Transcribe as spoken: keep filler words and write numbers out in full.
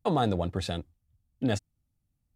Don't mind the one percent.